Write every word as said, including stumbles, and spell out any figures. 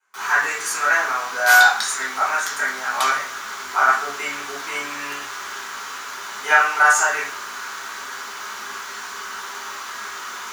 Ada itu sebenarnya emang udah sering banget sebenarnya oleh para kuping-kuping yang merasa di